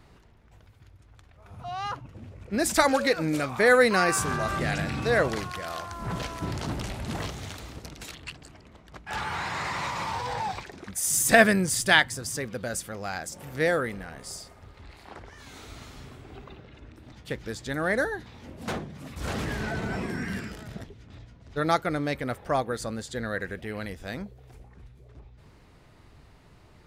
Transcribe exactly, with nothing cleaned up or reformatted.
And this time we're getting a very nice look at it. There we go. Seven stacks of Save the Best for last. Very nice. Kick this generator. They're not going to make enough progress on this generator to do anything.